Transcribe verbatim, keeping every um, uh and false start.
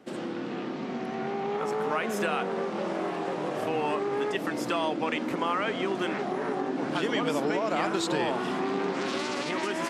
That's a great start for the different style-bodied Camaro. Yilden Jimmy with a lot of understeer. Oh. And he'll lose his